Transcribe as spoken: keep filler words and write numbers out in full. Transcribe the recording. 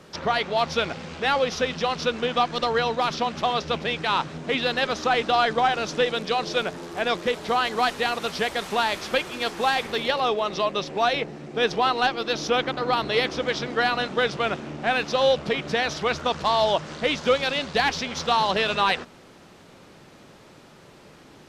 Craig Watson. Now we see Johnson move up with a real rush on Thomas Topinka. He's a never say die rider, Stephen Johnson, and he'll keep trying right down to the checkered flag. Speaking of flag, the yellow one's on display. There's one lap of this circuit to run, the exhibition ground in Brisbane, and it's all Pete Test with the pole. He's doing it in dashing style here tonight.